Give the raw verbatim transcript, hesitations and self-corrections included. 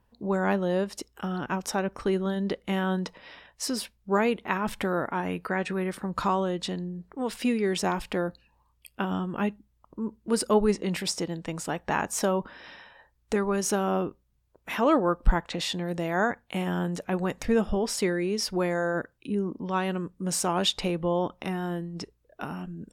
where I lived uh, outside of Cleveland. And this was right after I graduated from college, and well, a few years after. Um, I was always interested in things like that. So there was a Hellerwork practitioner there, and I went through the whole series where you lie on a massage table and um,